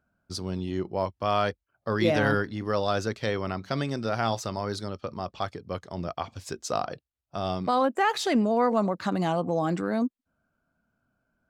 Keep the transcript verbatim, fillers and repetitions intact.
when you walk by, or Yeah. either you realize, okay, when I'm coming into the house, I'm always going to put my pocketbook on the opposite side. Um, Well, it's actually more when we're coming out of the laundry room.